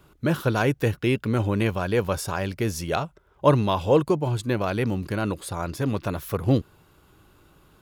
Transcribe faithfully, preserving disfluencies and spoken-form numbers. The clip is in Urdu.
میں خلائی تحقیق میں ہونے والے وسائل کے ضیاع اور ماحول کو پہنچنے والے ممکنہ نقصان سے متنفر ہوں۔